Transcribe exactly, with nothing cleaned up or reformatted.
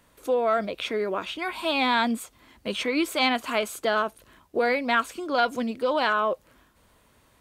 for make sure you're washing your hands, make sure you sanitize stuff, wearing mask and glove when you go out,